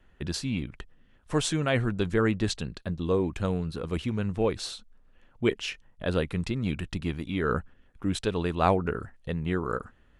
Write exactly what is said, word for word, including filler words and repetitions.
I deceived, for soon I heard the very distant and low tones of a human voice, which, as I continued to give ear, grew steadily louder and nearer.